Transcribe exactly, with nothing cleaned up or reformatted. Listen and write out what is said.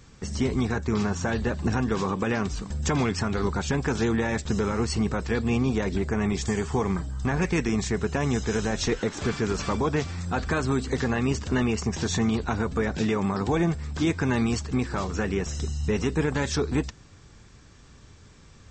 Негатыўнае сальда гандлёвага балансу. Чаму Александр Лукашенко заявляе, што Беларусі не патрэбныя ніякія эканамічныя рэформы? На гэтыя ды іншыя пытанні ў перадачы «Экспертыза свабоды» адказваюць эканаміст, намеснік старшыні А Г П Леў Марголін і эканаміст Міхал Залескі. Вядзе перадачу Віт